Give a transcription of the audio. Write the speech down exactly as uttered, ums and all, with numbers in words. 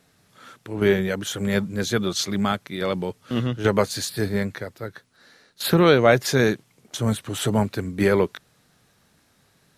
povie, aby som ne, nezjedol slimáky alebo uh-huh. žabacie stehienka. Tak syrové vajce svojím spôsobom ten bielok